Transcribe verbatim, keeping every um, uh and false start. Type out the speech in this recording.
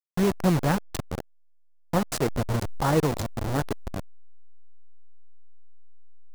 You'll come back to it once it becomes idle to the market.